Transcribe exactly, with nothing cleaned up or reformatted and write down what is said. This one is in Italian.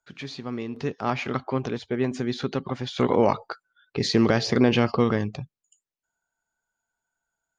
Successivamente, Ash racconta l'esperienza vissuta al professor Oak, che sembra esserne già al corrente.